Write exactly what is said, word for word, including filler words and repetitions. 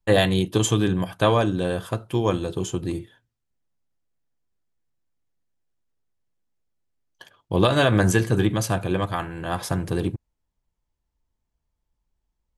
يعني تقصد المحتوى اللي خدته ولا تقصد ايه؟ والله انا لما نزلت تدريب مثلا اكلمك عن احسن تدريب